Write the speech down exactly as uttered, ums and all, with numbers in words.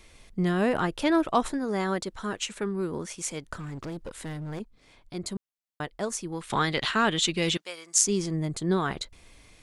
"No, I cannot often allow a departure from rules," he said kindly but firmly, "and tomorrow night Elsie will find it harder to go to bed in season than tonight."